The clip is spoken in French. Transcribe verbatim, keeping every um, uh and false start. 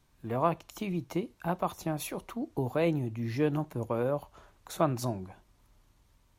Leur activité appartient surtout au règne du jeune empereur Xuanzong.